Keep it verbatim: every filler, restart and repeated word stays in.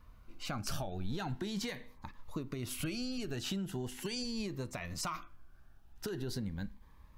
像草一样卑贱啊，会被随意的清除、随意的斩杀，这就是你们